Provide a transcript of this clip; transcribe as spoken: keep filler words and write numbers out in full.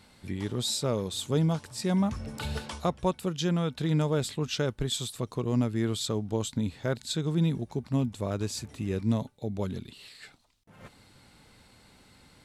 virusa o svojim akcijama, a potvrđeno je tri nove slučaje prisustva koronavirusa u Bosni i Hercegovini, ukupno dvadeset jedan oboljelih.